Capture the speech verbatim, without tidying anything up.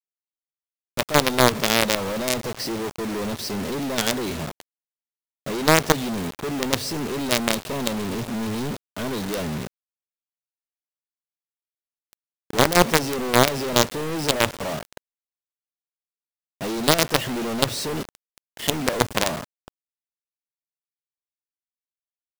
فقال الله تعالى: ولا تكسب كل نفس إلا عليها، أي لا تجني كل نفس إلا ما كان من إثمه على الجاني، ولا تزر وازرة وزر أخرى، أي لا تحمل نفس حمل أخرى،